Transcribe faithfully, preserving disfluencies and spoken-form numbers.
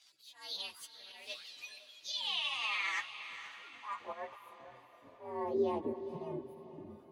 Giant squid. Yeah! That works. Uh, yeah,